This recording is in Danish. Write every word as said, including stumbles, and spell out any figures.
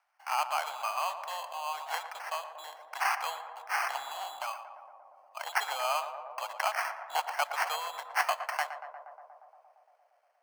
arbejdet meget på at hjælpe folk med at bestå eksamener. Og indtil videre går det godt. Jeg har bestået med toptre.